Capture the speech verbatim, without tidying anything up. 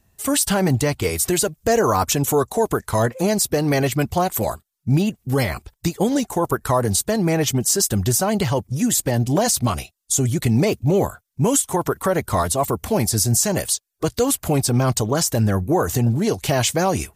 First time in decades, there's a better option for a corporate card and spend management platform. Meet Ramp, the only corporate card and spend management system designed to help you spend less money so you can make more. Most corporate credit cards offer points as incentives, but those points amount to less than their worth in real cash value.